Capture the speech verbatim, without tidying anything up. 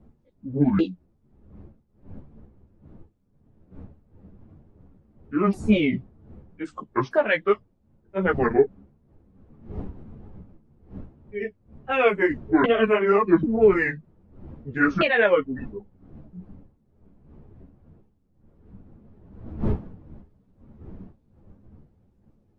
Sí, es, es correcto. ¿Estás de acuerdo? Sí. Ah, ok. En realidad es muy... Yo sé... Era la vacuna.